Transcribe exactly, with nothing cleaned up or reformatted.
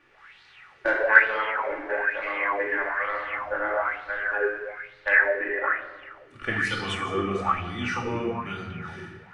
خیلی سپاسگزارم از همراهی شما.